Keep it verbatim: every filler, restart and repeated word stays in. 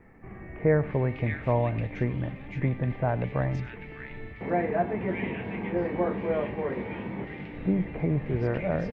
carefully controlling the treatment deep inside the brain. Right, I think it's really worked well for you. These cases are, are